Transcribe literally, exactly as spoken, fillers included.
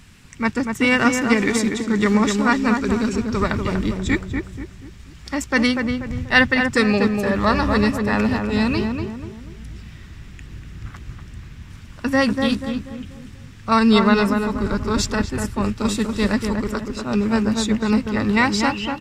Mert a cél az, hogy erősítsük a gyomorsalat, nem pedig az, hogy tovább gyengítsük. Ez pedig, erre pedig több módszer van, ahogy ezt el lehet érni. Az egyik, a nyilván az a fokozatos, tehát ez fontos, hogy tényleg fokozatosan vezessük be neki a nyílását.